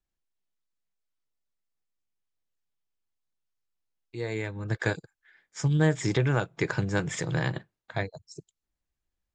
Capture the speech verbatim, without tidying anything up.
いやいや、もうなんか、そんなやつ入れるなっていう感じなんですよね。海外の人。